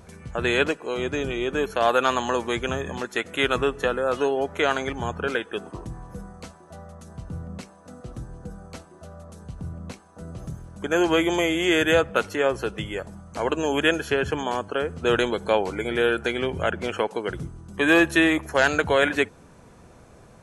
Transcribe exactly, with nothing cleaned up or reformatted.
അത് ഏത് ഏത് ഏത് സാധനം നമ്മൾ ഉപയോഗിക്കുന്നത് നമ്മൾ ചെക്ക് ചെയ്യണത് വെച്ചാൽ അത് ഓക്കെ ആണെങ്കിൽ മാത്രമേ ലൈറ്റ് വന്നുള്ളൂ. പിന്നെ ഇത് ഉപയോഗിക്കുമ്പോൾ ഈ ഏരിയ ടച്ച് ചെയ്യാതെ ശ്രദ്ധിക്കുക. അവിടെ നിന്ന് ഊരിയതിന് ശേഷം മാത്രമേ ഇത് എവിടെയും വെക്കാവൂ, അല്ലെങ്കിൽ എന്തെങ്കിലും ആർക്കെങ്കിലും ഷോക്കൊക്കെ അടിക്കും. ഇത് വെച്ച് ഫാനിന്റെ കോയിൽ ചെക്ക്